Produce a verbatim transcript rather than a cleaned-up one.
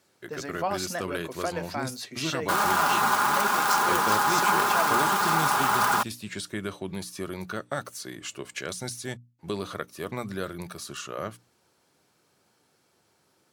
There's a vast network of fellow fans who share your Это отличие положительно среднестатистической доходности рынка акций, что в частности было характерно для рынка США в